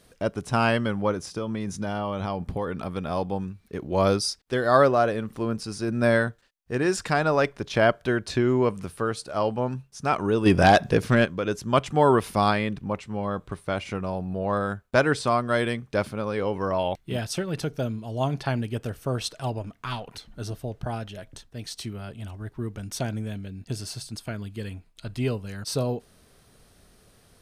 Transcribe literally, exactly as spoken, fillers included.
at the time and what it still means now and how important of an album it was. There are a lot of influences in there. It is kind of like the chapter two of the first album. It's not really that different, but it's much more refined, much more professional, more better songwriting, definitely overall. Yeah, it certainly took them a long time to get their first album out as a full project, thanks to uh, you know Rick Rubin signing them and his assistants finally getting a deal there. So